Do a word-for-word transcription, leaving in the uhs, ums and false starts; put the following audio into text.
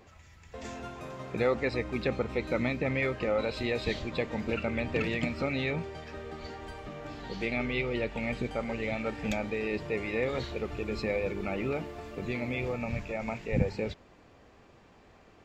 Creo que se escucha perfectamente, amigos, que ahora sí ya se escucha completamente bien el sonido. Pues bien, amigos, ya con eso estamos llegando al final de este video. Espero que les sea de alguna ayuda. Pues bien, amigos, no me queda más que agradecer